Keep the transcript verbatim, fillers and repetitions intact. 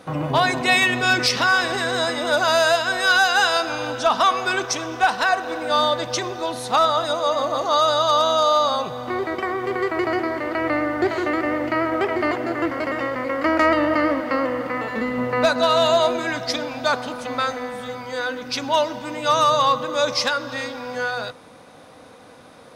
Ay değil mökəm, cahan mülkündə hər dünyanı kim qılsan. Bəqa mülkündə tut mənziyyəl, kim ol dünyadı mökəm dünya.